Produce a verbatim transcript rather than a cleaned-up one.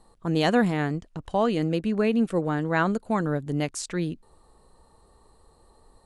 On the other hand, Apollyon may be waiting for one round the corner of the next street.